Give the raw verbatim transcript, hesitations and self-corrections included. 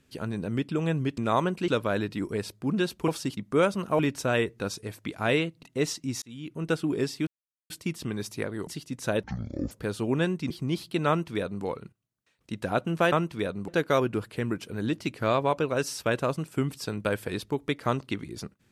an den Ermittlungen mit namentlich mittlerweile die U S-Bundespolizei, die Börsenpolizei, das F B I, S E C und das U S-Justizministerium sich die Zeitung auf Personen, die nicht genannt werden wollen. Die Daten genannt werden. Die Weitergabe durch Cambridge Analytica war bereits zweitausendfünfzehn bei Facebook bekannt gewesen.